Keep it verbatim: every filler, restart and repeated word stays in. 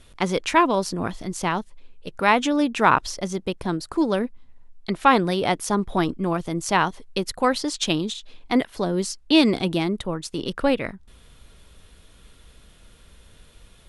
As it travels north and south, it gradually drops as it becomes cooler, and finally, at some point north and south, its course is changed and it flows in again towards the equator.